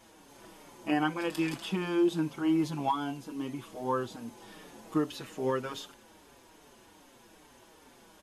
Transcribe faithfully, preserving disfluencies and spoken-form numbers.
And I'm going to do twos and threes and ones and maybe fours and groups of four. Those